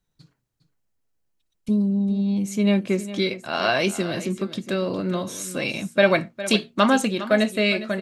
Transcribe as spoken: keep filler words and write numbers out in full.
Sí, sino que es que, ay, se me hace un poquito, no sé. Pero bueno, sí, vamos a seguir con este, con